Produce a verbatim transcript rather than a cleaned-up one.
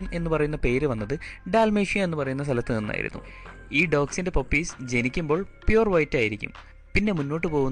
എന്ന് പറയുന്ന പേര് വന്നത് ഡാൽമേഷ്യ എന്ന് പറയുന്ന സ്ഥലത്ത് നിന്നായിരുന്നു. ഈ ഡോഗ്സിന്റെ പപ്പീസ് ജനിക്കുമ്പോൾ പ്യുവർ വൈറ്റ് ആയിരിക്കും. പിന്നെ മുന്നോട്ട് പോകുന്ന